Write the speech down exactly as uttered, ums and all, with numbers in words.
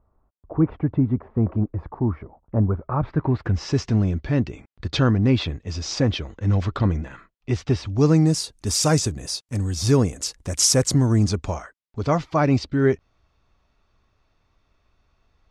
Quick strategic thinking is crucial, and with obstacles consistently impending, determination is essential in overcoming them. It's this willingness, decisiveness, and resilience that sets Marines apart. With our fighting spirit,